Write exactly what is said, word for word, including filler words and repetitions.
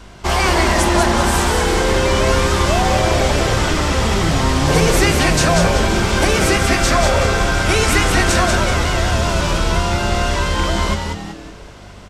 He's in control. He's in control. He's in control.